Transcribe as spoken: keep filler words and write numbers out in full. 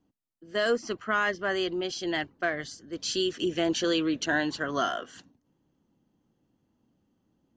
Though surprised by the admission at first, the chief eventually returns her love.